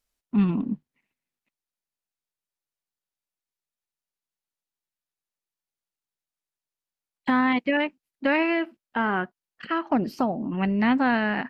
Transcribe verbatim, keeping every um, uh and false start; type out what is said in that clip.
อืมใช่ด้วยด้วยเอ่อค่าขนส่งมันน่าจะ